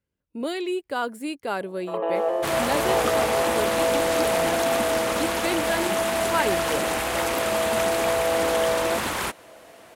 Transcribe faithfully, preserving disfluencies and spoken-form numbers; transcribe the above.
مٲلی کاغذی کاروٲیی پٮ۪ٹھ نظر تھاونہٕ خٲطرٕ چھُ عمل، یِتھ کٔنۍ زَن فایل پٲٹھۍ۔